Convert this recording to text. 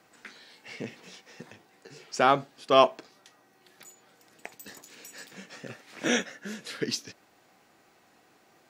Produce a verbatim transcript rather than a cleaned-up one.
Sam, stop.